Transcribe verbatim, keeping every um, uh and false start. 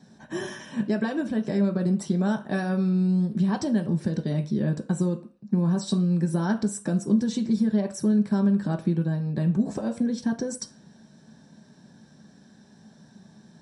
Ja, bleiben wir vielleicht gleich mal bei dem Thema. Ähm, wie hat denn dein Umfeld reagiert? Also du hast schon gesagt, dass ganz unterschiedliche Reaktionen kamen, gerade wie du dein, dein Buch veröffentlicht hattest.